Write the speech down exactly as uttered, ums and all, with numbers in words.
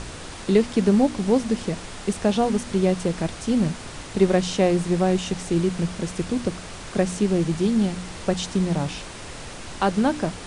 Легкий дымок в воздухе искажал восприятие картины, превращая извивающихся элитных проституток в красивое видение, почти мираж. Однако,